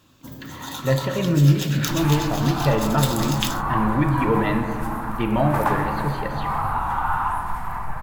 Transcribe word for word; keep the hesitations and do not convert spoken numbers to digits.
La cérémonie fut fondée par Michael Margolis and Woody Omens, des membres de l'association.